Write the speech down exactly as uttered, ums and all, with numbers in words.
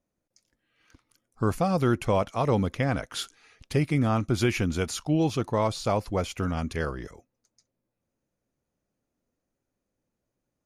Her father taught auto mechanics, taking on positions at schools across southwestern Ontario.